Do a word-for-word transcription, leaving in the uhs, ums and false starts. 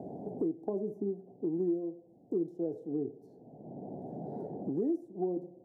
a positive real interest rate. This would